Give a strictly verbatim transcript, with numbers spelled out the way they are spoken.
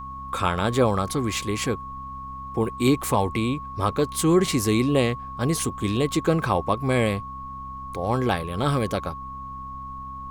खाणा जेवणाचो विश्लेशक, पूण एक फावटी म्हाका चड शिजयिल्लें आनी सुकिल्लें चिकन खावपाक मेळ्ळें. तोंड लायलेंना हांवें ताका.